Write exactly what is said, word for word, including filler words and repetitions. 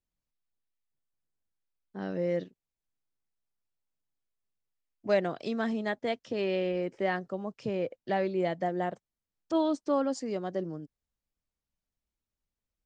A ver, bueno, imagínate que te dan como que la habilidad de hablar todos, todos los idiomas del mundo.